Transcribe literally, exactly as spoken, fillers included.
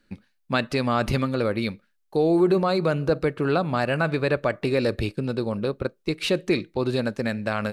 മറ്റ് മാധ്യമങ്ങൾ വഴിയും കോവിഡുമായി ബന്ധപ്പെട്ടുള്ള മരണവിവര പട്ടിക ലഭിക്കുന്നത് കൊണ്ട് പ്രത്യക്ഷത്തിൽ പൊതുജനത്തിന് എന്താണ്